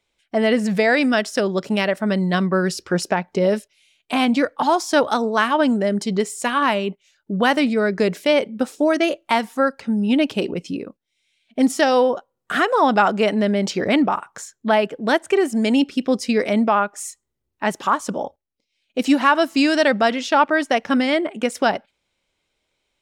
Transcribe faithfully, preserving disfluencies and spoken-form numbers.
And that is very much so looking at it from a numbers perspective. And you're also allowing them to decide whether you're a good fit before they ever communicate with you. And so I'm all about getting them into your inbox. Like, let's get as many people to your inbox as possible. If you have a few that are budget shoppers that come in, guess what?